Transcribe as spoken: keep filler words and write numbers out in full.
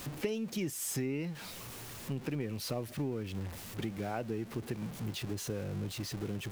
tem que ser... Um, primeiro, um salve pro hoje, né? Obrigado aí por ter metido essa notícia durante o